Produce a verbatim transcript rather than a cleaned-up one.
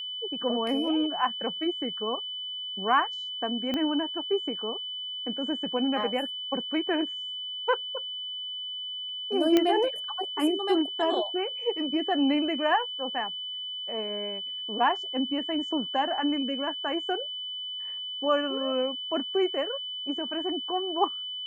Y como okay. es un astrofísico, Rush también es un astrofísico, entonces se ponen a pelear ah. por Twitter. No inventes, a insultarse, empiezan Neil deGrasse, o sea, eh, Rush empieza a insultar a Neil deGrasse Tyson por, por Twitter y se ofrecen combos.